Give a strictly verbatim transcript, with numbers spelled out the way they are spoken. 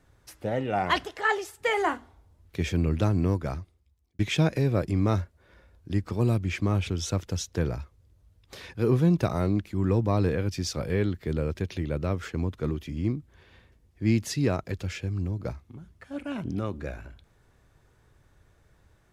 סטלה. אל תקרא לי סטלה. כשנולדה נוגה, ביקשה אווה אימה לקרוא לה בשמה של סבתא סטלה. ראובן טען כי הוא לא בא לארץ ישראל כדי לתת לילדיו שמות גלותיים, והציע את השם נוגה. מה קרה, נוגה?